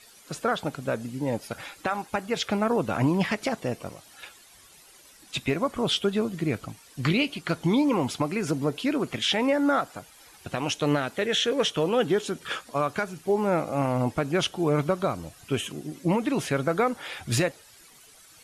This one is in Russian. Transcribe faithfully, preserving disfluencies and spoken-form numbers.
Это страшно, когда объединяются. Там поддержка народа, они не хотят этого. Теперь вопрос, что делать грекам? Греки как минимум смогли заблокировать решение НАТО. Потому что НАТО решило, что оно держит, оказывает полную поддержку Эрдогану. То есть умудрился Эрдоган взять